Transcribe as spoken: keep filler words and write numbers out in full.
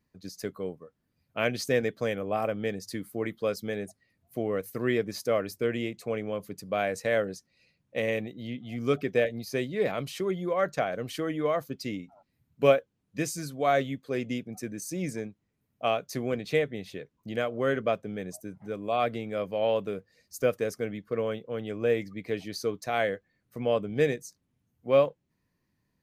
just took over. I understand they're playing a lot of minutes too, forty plus minutes for three of the starters, thirty-eight twenty-one for Tobias Harris. And you you look at that and you say, yeah, I'm sure you are tired. I'm sure you are fatigued. But this is why you play deep into the season uh, to win a championship. You're not worried about the minutes, the, the logging of all the stuff that's going to be put on, on your legs because you're so tired from all the minutes. Well,